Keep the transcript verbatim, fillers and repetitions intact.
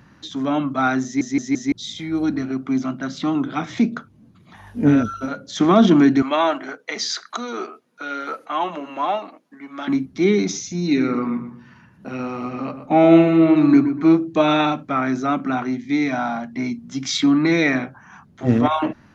souvent basé sur des représentations graphiques. Mmh. Euh, souvent, je me demande, est-ce que euh, à un moment, l'humanité, si euh, euh, on ne peut pas, par exemple, arriver à des dictionnaires pouvant mmh.